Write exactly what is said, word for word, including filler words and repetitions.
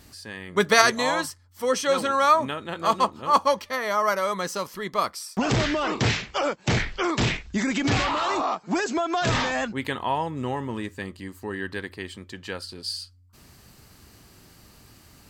saying... With bad news? All... Four shows no, in a row? No, no, no, oh, no, no. Oh, okay, all right, I owe myself three bucks. Where's my money? You gonna give me my money? Where's my money, man? We can all normally thank you for your dedication to justice.